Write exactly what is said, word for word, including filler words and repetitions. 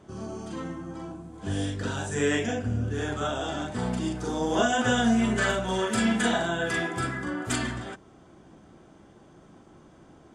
風が来れば人は大変な森になる。